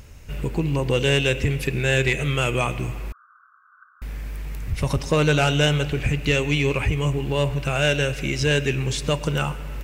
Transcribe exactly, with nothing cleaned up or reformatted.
وكل ضلالة في النار. أما بعد، فقد قال العلامة الحجاوي رحمه الله تعالى في زاد المستقنع: